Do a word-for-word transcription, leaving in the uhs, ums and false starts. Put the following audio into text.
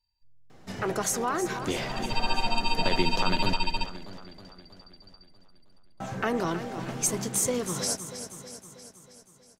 Am glas o wine? Ie. Byddai fi'n tamen hwn. Hang on, he said you'd save us.